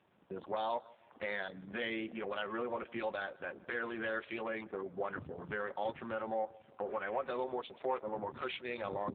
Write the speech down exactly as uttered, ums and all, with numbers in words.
as well. And they, you know, when I really want to feel that, that barely there feeling, they're wonderful. They're very ultra minimal. But when I want that little more support, a little more cushioning along